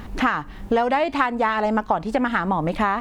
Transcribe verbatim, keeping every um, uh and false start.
ค่ะแล้วได้ทานยาอะไรมาก่อนที่จะมาหาหมอไหมคะ